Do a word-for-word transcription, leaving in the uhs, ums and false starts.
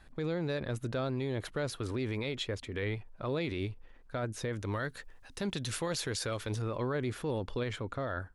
We learned that as the Dawn Noon Express was leaving H yesterday, a lady, God save the mark, attempted to force herself into the already full palatial car.